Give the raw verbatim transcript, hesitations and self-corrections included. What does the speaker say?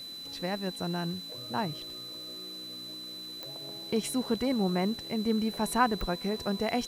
schwer wird, sondern leicht. Ich suche den Moment, in dem die Fassade bröckelt und der echte